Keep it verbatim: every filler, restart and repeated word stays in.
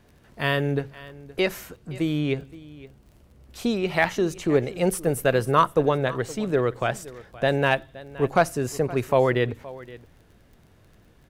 And if the key hashes to an instance that is not the one that received the request, then that request is simply forwarded